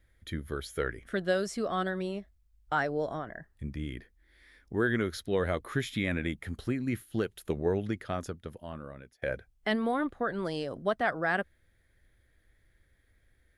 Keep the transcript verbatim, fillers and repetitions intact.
to verse thirty. For those who honor me, I will honor. Indeed. We're going to explore how Christianity completely flipped the worldly concept of honor on its head. And more importantly, what that radical